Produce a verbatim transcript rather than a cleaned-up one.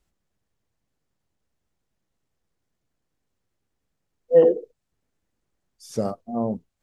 São.